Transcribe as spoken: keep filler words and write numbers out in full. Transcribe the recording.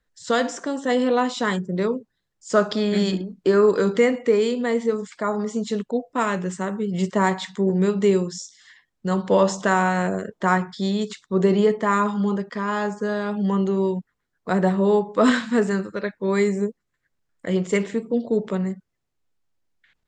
só descansar e relaxar, entendeu? Só que Uhum. eu, eu tentei, mas eu ficava me sentindo culpada, sabe? De estar, tipo, meu Deus, não posso estar tá, aqui, tipo, poderia estar arrumando a casa, arrumando guarda-roupa, fazendo outra coisa. A gente sempre fica com culpa, né?